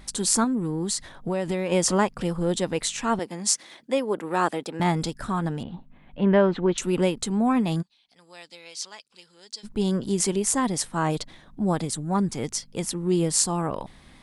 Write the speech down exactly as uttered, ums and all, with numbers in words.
To some rules, where there is likelihood of extravagance, they would rather demand economy. In those which relate to mourning, and where there is likelihood of being easily satisfied, what is wanted is real sorrow.